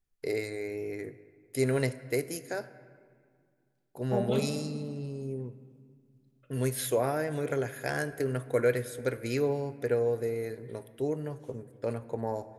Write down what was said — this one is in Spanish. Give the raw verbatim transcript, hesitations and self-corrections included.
eh, tiene una estética como Ujú. muy, muy suave, muy relajante, unos colores súper vivos, pero de nocturnos, con tonos como